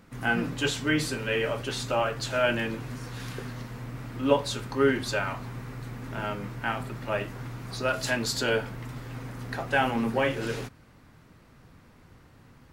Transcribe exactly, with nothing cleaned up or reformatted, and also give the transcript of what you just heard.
And just recently I've just started turning lots of grooves out, um, out of the plate. So that tends to cut down on the weight a little.